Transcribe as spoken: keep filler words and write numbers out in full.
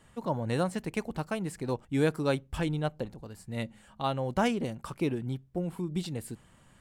とかも値段設定結構高いんですけど、予約がいっぱいになったりとかですね、あの大連×日本風ビジネス